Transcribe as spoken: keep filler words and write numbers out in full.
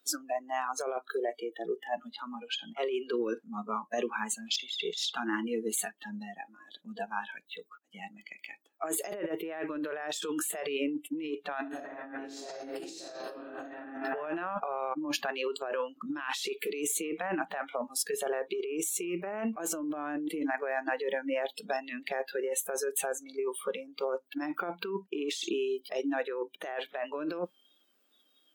Bízunk benne az alapkőletétel után, hogy hamarosan elindul maga a beruházás is, és talán jövő szeptemberre már oda várhatjuk a gyermekeket. Az eredeti elgondolásunk szerint négy tanterem is volna a mostani udvarunk másik részében, a templomhoz közelebbi részében, azonban tényleg olyan nagy öröm ért bennünket, hogy ezt az ötszáz millió forintot megkaptuk, és így egy nagyobb tervben gondolkodunk,